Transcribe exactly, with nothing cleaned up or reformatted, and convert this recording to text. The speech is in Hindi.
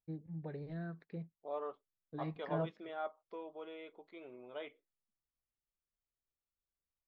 बढ़िया है आपके। और आपके लाइक आप। हॉबीज में आप तो बोले कुकिंग, राइट?